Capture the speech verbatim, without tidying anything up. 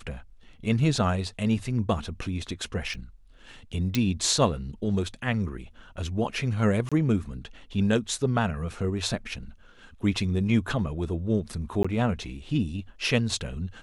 laughter, in his eyes anything but a pleased expression. Indeed, sullen, almost angry, as watching her every movement he notes the manner of her reception. Greeting the newcomer with a warmth and cordiality he, Shenstone,